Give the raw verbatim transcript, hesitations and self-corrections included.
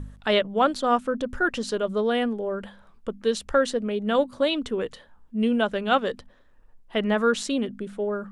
I at once offered to purchase it of the landlord, but this person made no claim to it, knew nothing of it, had never seen it before.